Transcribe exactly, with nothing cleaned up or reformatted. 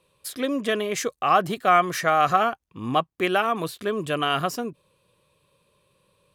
मुस्लिम्जनेषु आधिकांशाः मप्पिलामुस्लिम्जनाः सन्ति।